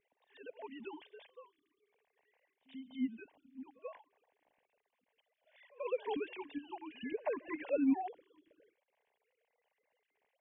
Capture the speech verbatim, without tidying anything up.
C'est la providence, n'est-ce pas? Qui guide nos parents. Par la formation qu'ils ont reçue intégralement.